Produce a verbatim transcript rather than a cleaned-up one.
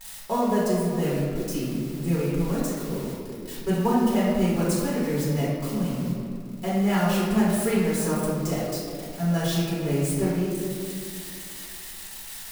All that is very pretty, very poetical, but one can't pay one's creditors in that coin. And now she can't free herself from debt unless she can raise thirty